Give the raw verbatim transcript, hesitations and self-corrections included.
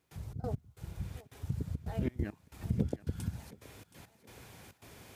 Oh. There you go.